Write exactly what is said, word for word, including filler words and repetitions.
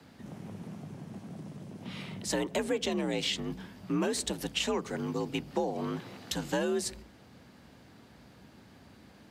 So in every generation, most of the children will be born to those